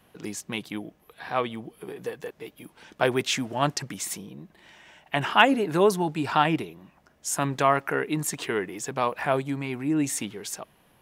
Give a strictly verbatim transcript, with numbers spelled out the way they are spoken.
at least make you how you that, that, that you by which you want to be seen. And hiding, those will be hiding some darker insecurities about how you may really see yourself.